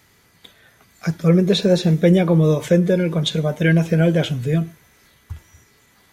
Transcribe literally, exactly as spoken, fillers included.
Actualmente se desempeña como docente en el Conservatorio Nacional de Asunción.